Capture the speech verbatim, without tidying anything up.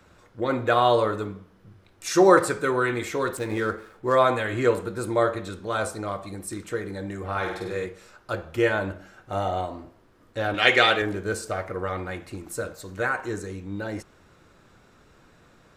one dollar. The shorts, if there were any shorts in here, were on their heels, but this market just blasting off. You can see trading a new high today again. Um, and I got into this stock at around nineteen cents. So that is a nice